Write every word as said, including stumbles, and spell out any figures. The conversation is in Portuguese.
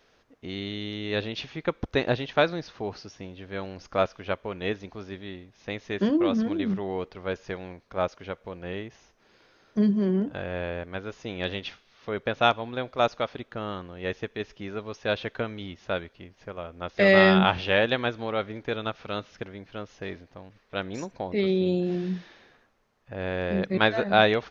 E a gente fica, tem- a gente faz um esforço assim de ver uns clássicos japoneses, inclusive sem ser esse próximo livro Uhum, ou outro, vai ser um clássico japonês. uhum, É, mas assim, a gente foi pensar, ah, vamos ler um clássico africano. E aí você pesquisa, você acha Camus, sabe? Que, sei lá, nasceu na é, Argélia, mas morou a vida inteira na França, escrevia em francês. Então, pra mim não conta, assim. sim, é É, mas aí verdade. eu